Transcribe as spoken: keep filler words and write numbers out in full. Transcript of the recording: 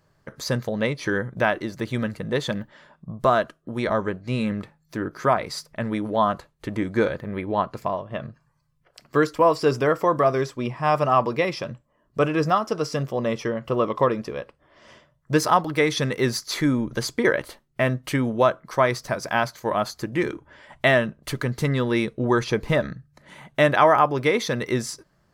sinful nature that is the human condition, but we are redeemed through Christ, and we want to do good, and we want to follow him. Verse twelve says, "Therefore, brothers, we have an obligation, but it is not to the sinful nature to live according to it." This obligation is to the Spirit and to what Christ has asked for us to do, and to continually worship him. And our obligation is